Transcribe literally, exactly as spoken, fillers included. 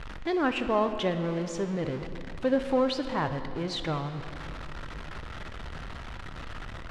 And Archibald generally submitted, for the force of habit is strong.